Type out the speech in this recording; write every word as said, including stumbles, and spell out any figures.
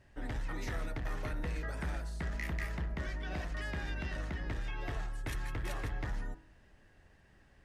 I'm trying to buy my neighbor house.